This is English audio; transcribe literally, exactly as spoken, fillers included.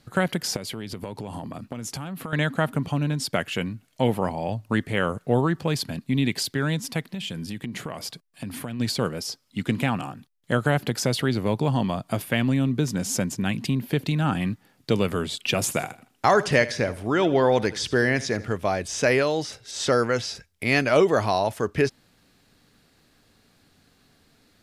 Aircraft Accessories of Oklahoma. When it's time for an aircraft component inspection, overhaul, repair, or replacement, you need experienced technicians you can trust and friendly service you can count on. Aircraft Accessories of Oklahoma, a family-owned business since nineteen fifty-nine, delivers just that. Our techs have real-world experience and provide sales, service, and overhaul for piston